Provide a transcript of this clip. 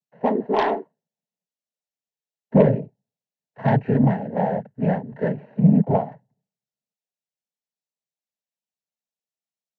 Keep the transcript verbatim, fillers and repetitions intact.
他只买了两个西瓜。